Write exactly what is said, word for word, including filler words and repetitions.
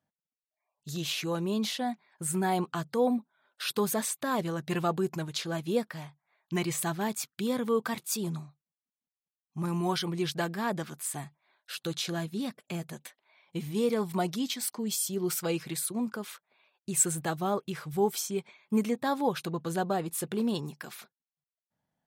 Еще меньше знаем о том, что заставило первобытного человека нарисовать первую картину. Мы можем лишь догадываться, что человек этот верил в магическую силу своих рисунков и создавал их вовсе не для того, чтобы позабавить соплеменников.